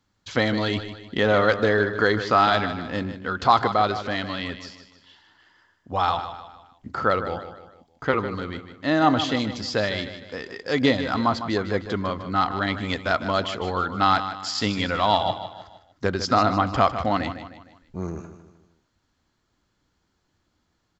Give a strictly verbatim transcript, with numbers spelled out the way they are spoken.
family, you know, at their graveside and, and or talk about his family. It's wow, incredible, incredible movie. And I'm ashamed to say, again, I must be a victim of not ranking it that much or not seeing it at all, that it's not in my top twenty. Mm.